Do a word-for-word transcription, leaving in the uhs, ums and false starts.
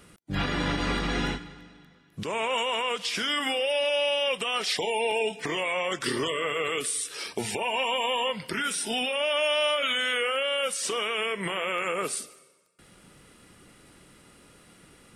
До чего дошел прогресс? Вам прислали эс эм эс.